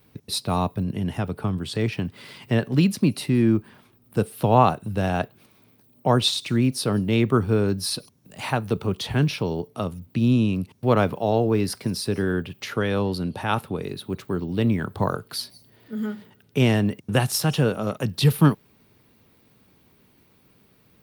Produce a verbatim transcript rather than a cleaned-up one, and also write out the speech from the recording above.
stop and, and have a conversation. And it leads me to the thought that our streets, our neighborhoods have the potential of being what I've always considered trails and pathways, which were linear parks. Mm-hmm. And that's such a, a different